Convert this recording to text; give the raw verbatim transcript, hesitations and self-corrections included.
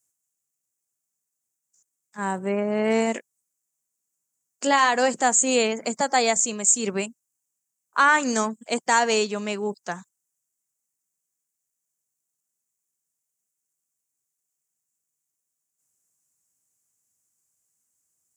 A ver. Claro, esta sí es. Esta talla sí me sirve. Ay, no, está bello, me gusta.